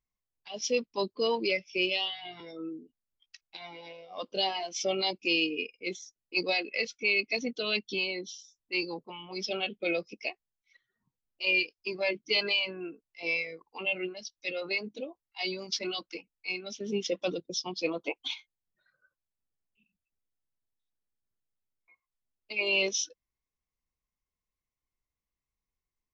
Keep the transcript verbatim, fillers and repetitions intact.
Hace poco viajé a, a otra zona que es igual, es que casi todo aquí es, digo, como muy zona arqueológica. Eh, igual tienen eh, unas ruinas, pero dentro hay un cenote. Eh, no sé si sepas lo que es un cenote. Es,